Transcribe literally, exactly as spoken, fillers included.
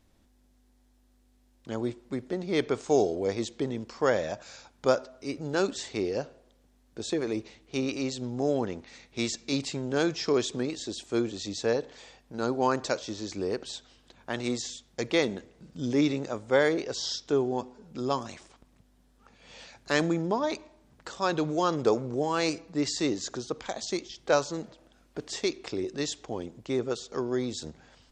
Now, we've, we've been here before where he's been in prayer, but it notes here, specifically, he is mourning. He's eating no choice meats as food, as he said. No wine touches his lips. And he's, again, leading a very austere life. And we might kind of wonder why this is, because the passage doesn't particularly, at this point, give us a reason.